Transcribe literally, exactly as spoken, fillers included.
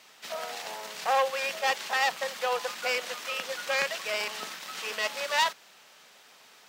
A week had passed and Joseph came to see his bird again. He met him at